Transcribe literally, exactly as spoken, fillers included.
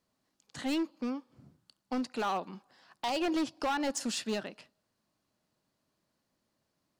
Trinken und Glauben. Eigentlich gar nicht so schwierig.